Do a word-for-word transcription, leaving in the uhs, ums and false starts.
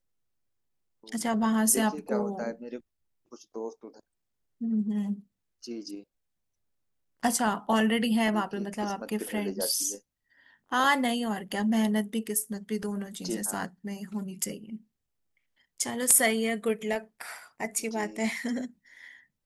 तो अच्छा, वहां से देखिए क्या आपको। होता है, मेरे कुछ दोस्त उधर। हम्म हम्म। जी जी। अच्छा, ऑलरेडी है वहां पे देखिए मतलब किस्मत आपके किधर ले फ्रेंड्स। जाती है। हाँ, नहीं और क्या, मेहनत भी किस्मत भी दोनों जी चीजें हाँ। साथ में होनी चाहिए। चलो सही है, गुड लक। अच्छी जी। बात है।